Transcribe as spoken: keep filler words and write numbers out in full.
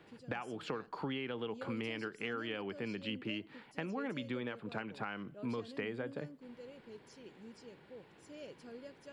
that will sort of create a little commander area within the G P. And we're going to be doing that from time to time, most days, I'd say.